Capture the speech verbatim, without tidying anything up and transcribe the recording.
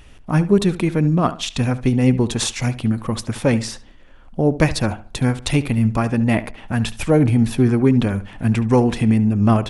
I would have given much to have been able to strike him across the face, or better, to have taken him by the neck and thrown him through the window and rolled him in the mud.